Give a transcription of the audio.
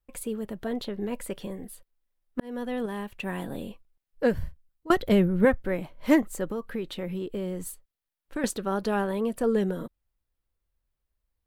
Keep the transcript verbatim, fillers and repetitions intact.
taxi with a bunch of Mexicans. My mother laughed dryly. Ugh, what a reprehensible creature he is. First of all, darling, it's a limo.